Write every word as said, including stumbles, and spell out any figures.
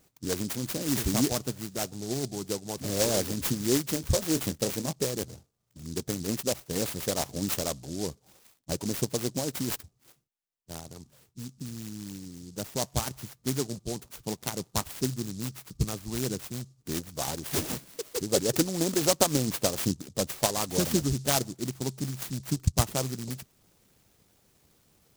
E a gente não tinha isso. Na porta de, da Globo ou de alguma outra coisa. É, a gente ia e tinha que fazer, tinha que trazer matéria, velho. Independente da festa, se era ruim, se era boa. Aí começou a fazer com o artista. Caramba. E, e da sua parte, teve algum ponto que você falou, cara, eu passei do limite, tipo, na zoeira, assim? Teve vários. Teve vários. É que eu não lembro exatamente, cara, assim, pra te falar agora. Você né? do Ricardo, ele falou que ele sentiu que passaram do limite